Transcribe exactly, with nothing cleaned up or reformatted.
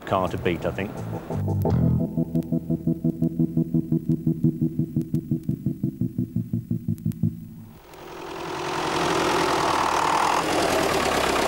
car to beat, I think.